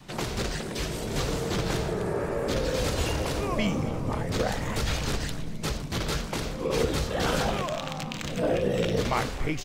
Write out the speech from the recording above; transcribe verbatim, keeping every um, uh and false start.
Feel my wrath. My patience.